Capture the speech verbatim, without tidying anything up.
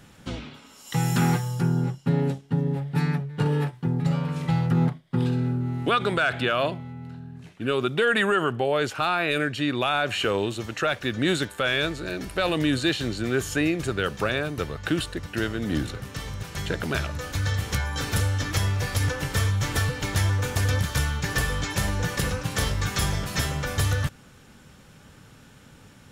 Welcome back, y'all. You know, the Dirty River Boys' high-energy live shows have attracted music fans and fellow musicians in this scene to their brand of acoustic-driven music. Check them out.